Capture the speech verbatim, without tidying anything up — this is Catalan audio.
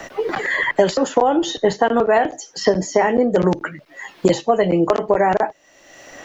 Els seus fons estan oberts sense ànim de lucre i es poden incorporar